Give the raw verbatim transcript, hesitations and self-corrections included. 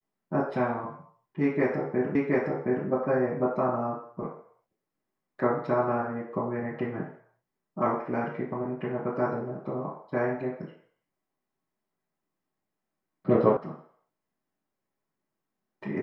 अच्छा, ठीक है तो फिर बताइए, बताना आप कब जाना है कम्युनिटी में। आउटलायर की कम्युनिटी में बता देना तो जाएंगे फिर। बता दो। ठीक।